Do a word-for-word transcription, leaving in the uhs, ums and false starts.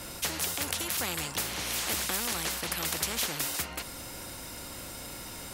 and keyframing, and unlike the competition,